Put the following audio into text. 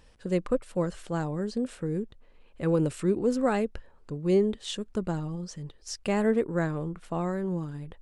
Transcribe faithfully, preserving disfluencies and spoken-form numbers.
So they put forth flowers and fruit, and when the fruit was ripe, the wind shook the boughs and scattered it round far and wide.